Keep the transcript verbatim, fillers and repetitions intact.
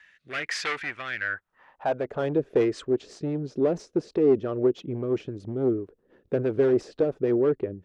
like Sophie Viner, had the kind of face which seems less the stage on which emotions move than the very stuff they work in.